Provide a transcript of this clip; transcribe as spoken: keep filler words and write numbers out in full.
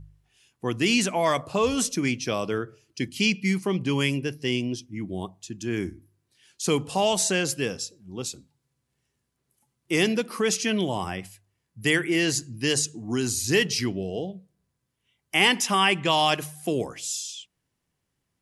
For these are opposed to each other to keep you from doing the things you want to do. So Paul says this, listen, in the Christian life, there is this residual anti-God force.